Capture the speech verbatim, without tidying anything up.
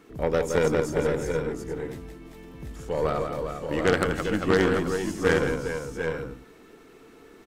all that said is going to fall out. But you're going to have two great said